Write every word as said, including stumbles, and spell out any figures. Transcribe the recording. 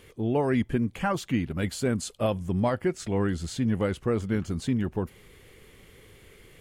Lori Pinkowski to make sense of the markets. Lori is the Senior Vice President and Senior Portfolio